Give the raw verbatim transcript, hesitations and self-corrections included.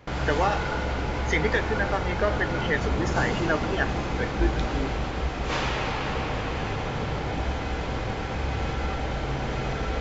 แต่ว่าสิ่งที่เกิดขึ้นในตอนนี้ก็เป็นเหตุสุดวิสัยที่เราไม่อยากเกิดขึ้นคือ